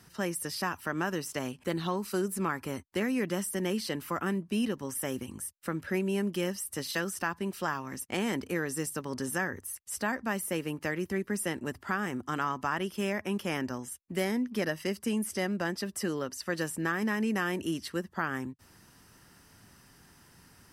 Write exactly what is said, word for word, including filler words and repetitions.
place to shop for Mother's Day than Whole Foods Market. They're your destination for unbeatable savings, from premium gifts to show-stopping flowers and irresistible desserts. Start by saving thirty-three percent with Prime on all body care and candles. Then get a fifteen-stem bunch of tulips for just nine ninety-nine each with Prime.